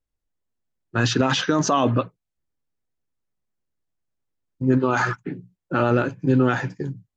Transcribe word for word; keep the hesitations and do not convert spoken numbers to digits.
ماشي، لا عشان كده نصعب بقى. اتنين واحد كده. اه لا، اتنين واحد كده.